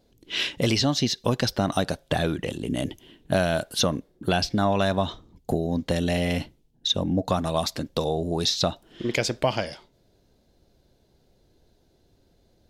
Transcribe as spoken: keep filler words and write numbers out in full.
Eli se on siis oikeastaan aika täydellinen. Se on läsnä oleva, kuuntelee, se on mukana lasten touhuissa. Mikä se pahe on?